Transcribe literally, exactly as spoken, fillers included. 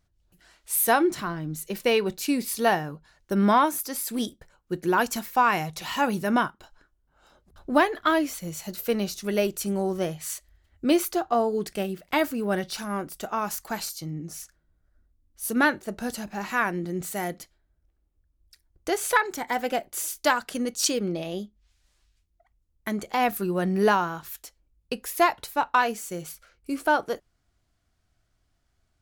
Sometimes, if they were too slow, the master sweep would light a fire to hurry them up. When Isis had finished relating all this, Mister Old gave everyone a chance to ask questions. Samantha put up her hand and said, "Does Santa ever get stuck in the chimney?" And everyone laughed, except for Isis, who felt that